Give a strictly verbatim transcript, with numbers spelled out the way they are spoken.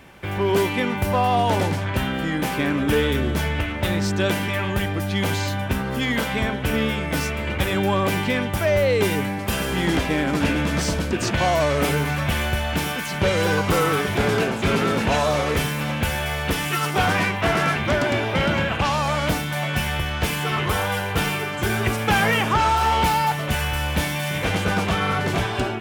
Fool can fall, few can live. Any stuff can reproduce, few can please. Anyone can pay, few can lease. It's hard, it's very, very, very, very hard. It's very, very, very, very hard. It's a hard thing to do. It's very hard. It's a hard